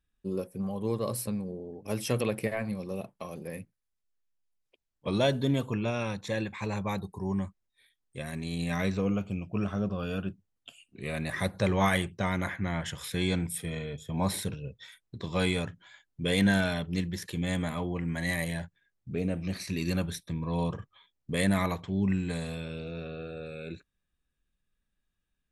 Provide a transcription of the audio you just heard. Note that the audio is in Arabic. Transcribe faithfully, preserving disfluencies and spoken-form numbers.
في الموضوع ده اصلا، وهل شغلك يعني ولا لا ولا ايه؟ والله الدنيا كلها اتشقلب حالها بعد كورونا. يعني عايز اقول لك ان كل حاجة اتغيرت. يعني حتى الوعي بتاعنا احنا شخصيا في في مصر اتغير. بقينا بنلبس كمامة اول ما نعيا، بقينا بنغسل ايدينا باستمرار، بقينا على طول آه،